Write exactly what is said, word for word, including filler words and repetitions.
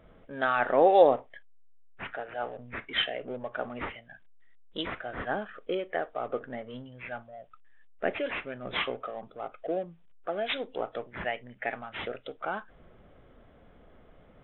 «Народ!» — сказал он не спеша и глубокомысленно. И, сказав это, по обыкновению замолк, потер свой нос шелковым платком, положил платок в задний карман сюртука,